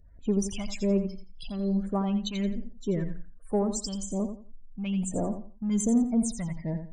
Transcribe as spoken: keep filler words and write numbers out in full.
She was catch-rigged, carrying flying jib, jib, fore staysail, mainsail, mizzen, and spinnaker.